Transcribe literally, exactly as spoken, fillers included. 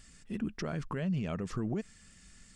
It would drive Granny out of her wit.